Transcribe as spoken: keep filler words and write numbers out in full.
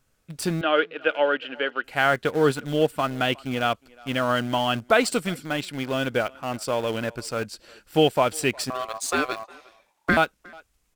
to know the origin of every character, or is it more fun making it up in our own mind based off information we learn about Han Solo in episodes four, five, six, and even seven? But